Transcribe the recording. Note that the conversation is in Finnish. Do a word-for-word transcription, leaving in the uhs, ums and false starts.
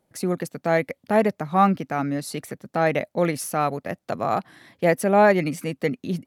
Julkista taidetta hankitaan myös siksi, että taide olisi saavutettavaa ja että se laajenisi niiden